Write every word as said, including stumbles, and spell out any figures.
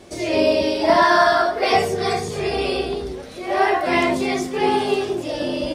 Tree, oh Christmas tree, your branches green.